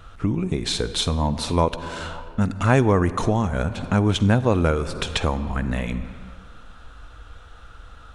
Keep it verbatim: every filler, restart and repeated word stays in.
Truly, said Sir Launcelot, an I were required, I was never loath to tell my name.